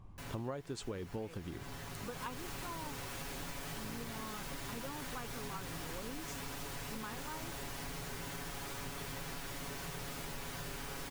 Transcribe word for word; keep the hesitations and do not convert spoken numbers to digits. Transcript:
Come right this way, both of you. But I just don't want, I don't like a lot of noise in my life.